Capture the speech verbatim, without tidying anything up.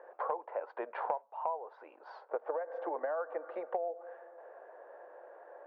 protested Trump policies. The threats to American people